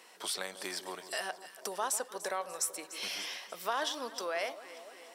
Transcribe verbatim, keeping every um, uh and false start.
последните избори? Това са подробности. Mm-hmm. Важното е